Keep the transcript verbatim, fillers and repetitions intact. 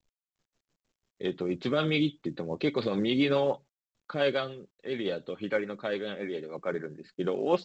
えっと、一番右って言っても結構その右の海岸エリアと左の海岸エリアで分かれるんですけど、オース